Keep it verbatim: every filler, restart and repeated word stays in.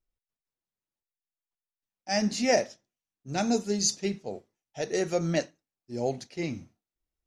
And yet none of these people had ever met the old king.